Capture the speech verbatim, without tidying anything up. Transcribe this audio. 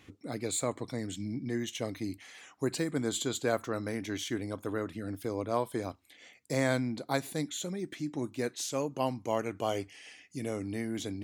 I guess, self-proclaimed news junkie. We're taping this just after a major shooting up the road here in Philadelphia. And I think so many people get so bombarded by, you know, news and